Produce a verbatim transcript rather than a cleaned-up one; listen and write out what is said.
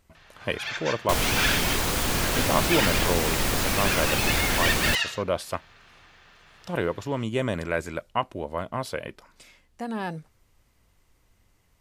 Heistä puolet lapsia. Mikä on Suomen rooli tässä kansainvälisessä vaihtuneessa sodassa? Tarjoako Suomi jemeniläisille apua vai aseita? Tänään